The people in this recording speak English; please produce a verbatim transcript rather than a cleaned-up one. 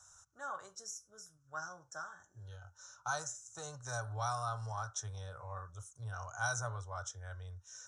No, it just was well done. Yeah. I think that while I'm watching it, or, the, you know, as I was watching it, I mean,